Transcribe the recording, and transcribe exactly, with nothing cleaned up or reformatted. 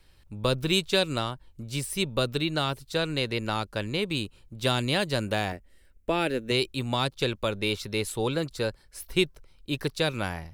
बद्री झरना, जिसी बद्रीनाथ झरने दे नांऽ कन्नै बी जानेआ जंदा ऐ, भारत दे हिमाचल प्रदेश दे सोलन च स्थित इक झरना ऐ।